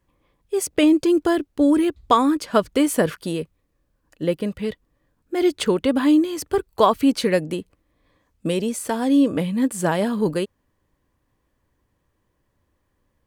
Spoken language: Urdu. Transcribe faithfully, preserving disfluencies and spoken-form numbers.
اس پینٹنگ پر پورے پانچ ہفتے صرف کیے لیکن پھر میرے چھوٹے بھائی نے اس پر کافی چھڑک دی۔ میری ساری محنت ضائع ہو گئی۔